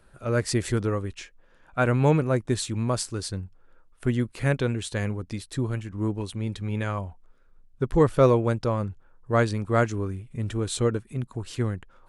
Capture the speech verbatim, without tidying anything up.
Alexei Fyodorovich, at a moment like this you must listen, for you can't understand what these two hundred rubles mean to me now." The poor fellow went on, rising gradually into a sort of incoherent,